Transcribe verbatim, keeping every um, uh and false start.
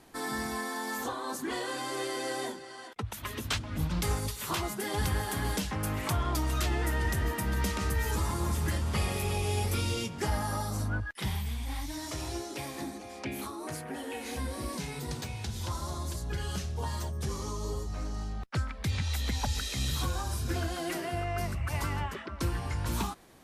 France Bleu. France Bleu. France Bleu Périgord. France Bleu. France Bleu Poitou. France Bleu.